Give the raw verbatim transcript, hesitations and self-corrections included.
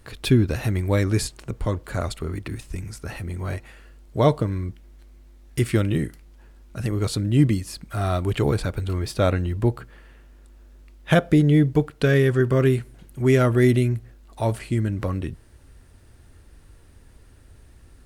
to the Hemingway List, the podcast where we do things the Hemingway. Welcome if you're new. I think we've got some newbies, uh, which always happens when we start a new book. Happy new book day, everybody. We are reading Of Human Bondage.